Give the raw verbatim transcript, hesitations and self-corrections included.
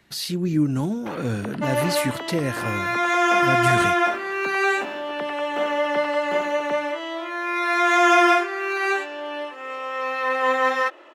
Si oui ou non, euh, la vie sur Terre euh, va durer.